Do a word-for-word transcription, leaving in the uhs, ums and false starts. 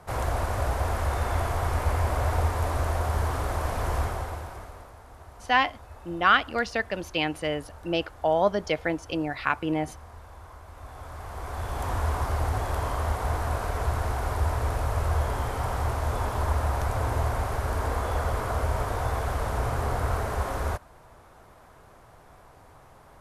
Set, not your circumstances, make all the difference in your happiness.